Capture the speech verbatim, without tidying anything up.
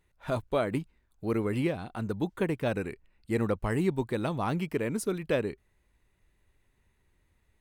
அப்பாடி! ஒரு வழியா அந்த புக் கடைக்காரரு என்னோட பழைய புக்கெல்லாம் வாங்கிக்கறேன்னு சொல்லிட்டாரு.